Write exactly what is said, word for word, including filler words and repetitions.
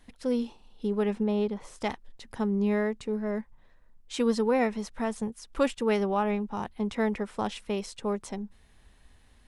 Actually, he would have made a step to come nearer to her. She was aware of his presence, pushed away the watering pot, and turned her flushed face towards him.